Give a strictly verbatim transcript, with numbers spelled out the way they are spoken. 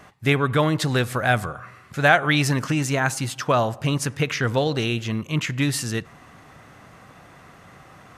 they were going to live forever. For that reason, Ecclesiastes twelve paints a picture of old age and introduces it